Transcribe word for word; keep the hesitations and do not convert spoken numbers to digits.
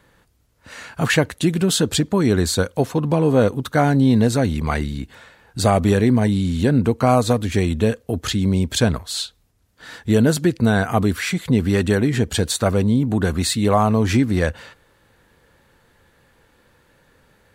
Avšak ti, kdo se připojili, se o fotbalové utkání nezajímají. Záběry mají jen dokázat, že jde o přímý přenos. Je nezbytné, aby všichni věděli, že představení bude vysíláno živě.